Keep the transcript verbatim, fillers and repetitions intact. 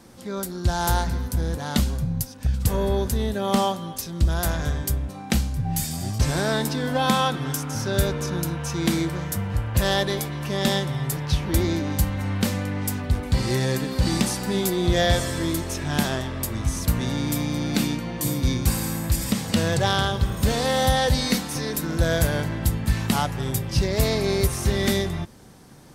Your life, but I was holding on to mine. Returned your honest certainty with panic and retreat. Fear defeats me every time we speak. But I'm ready to learn. I've been chasing